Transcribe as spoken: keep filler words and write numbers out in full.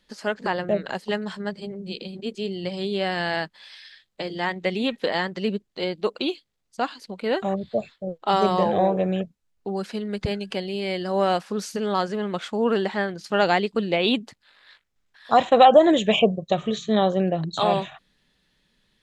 اتفرجت على م- افلام محمد هندي هنيدي اللي هي العندليب عندليب الدقي، صح اسمه كده؟ اه تحفة جدا، اه اه و... جميل. وفيلم تاني كان ليه اللي هو فول الصين العظيم المشهور اللي احنا بنتفرج عليه كل عيد. عارفة بقى، ده انا مش بحبه بتاع فلوس الصين العظيم ده، مش اه عارفة.